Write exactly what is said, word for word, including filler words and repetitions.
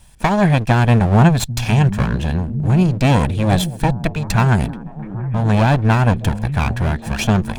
Father had got into one of his tantrums, and when he did, he was fit to be tied. Only I'd not have took the contract for something.